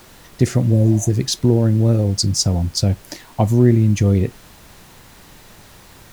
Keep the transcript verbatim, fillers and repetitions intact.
different ways of exploring worlds and so on. So I've really enjoyed it.